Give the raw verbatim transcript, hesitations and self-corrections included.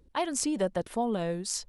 I don't see that that follows.